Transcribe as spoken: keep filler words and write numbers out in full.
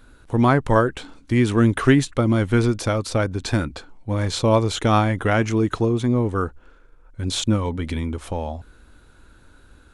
For my part, these were increased by my visits outside the tent, when I saw the sky gradually closing over and snow beginning to fall.